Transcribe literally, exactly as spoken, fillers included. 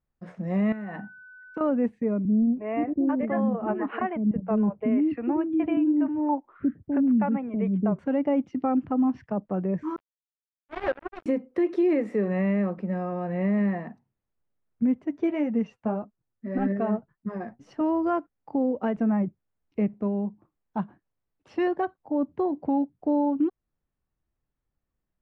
ですね。そうですよね。あと、あの、晴れてたので、シュノーケリングもふつかめにできた。それが一番楽しかったです。絶対綺麗ですよね、沖縄はね。めっちゃ綺麗でした。えなんか、ー、はい。小学校、あ、じゃない、えっと、あ、中学校と高校の